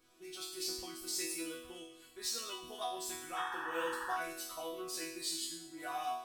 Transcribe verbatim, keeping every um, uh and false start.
He just disappoints the city of Liverpool. This is a Liverpool that wants to grab the world by its collar and say this is who we are.